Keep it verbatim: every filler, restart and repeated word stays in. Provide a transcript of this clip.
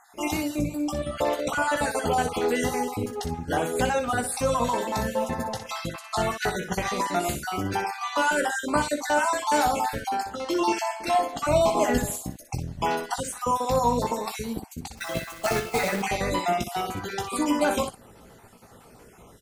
para darte la salvación. Para mañana lo que puedes hazlo hoy. Hoy tienes un brazo